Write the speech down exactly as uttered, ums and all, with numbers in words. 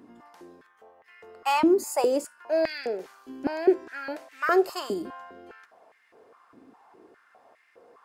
M says mm, mm, mm, monkey.